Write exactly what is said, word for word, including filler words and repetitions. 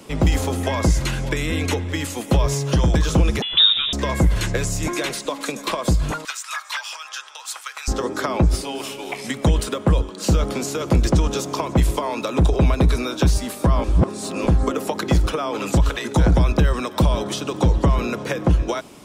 Beef with us, they ain't got beef with us. Yo. They just wanna get stuff. N C gang stuck in cuffs. There's like a hundred ops of an Insta account. Social. We go to the block, circling, circling. They still just can't be found. I look at all my niggas and I just see frown. Where the fuck are these clowns? Where the fuck are they? We got round there in the car. We should've got round in the ped. Why?